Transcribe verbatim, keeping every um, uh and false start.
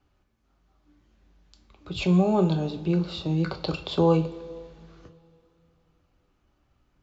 почему он разбился виктор цой